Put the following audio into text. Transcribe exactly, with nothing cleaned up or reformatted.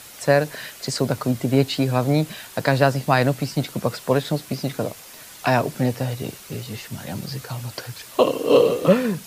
dcer, tři jsou takový ty větší, hlavní a každá z nich má jednu písničku, pak společnou písničku. A já úplně tehdy, ježišmarja, muzikál, no to je